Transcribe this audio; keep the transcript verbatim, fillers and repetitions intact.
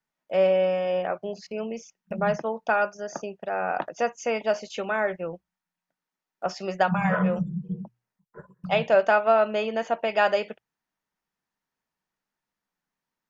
É, alguns filmes mais voltados assim pra. Já, você já assistiu Marvel? Os filmes da Marvel? É, então, eu tava meio nessa pegada aí, porque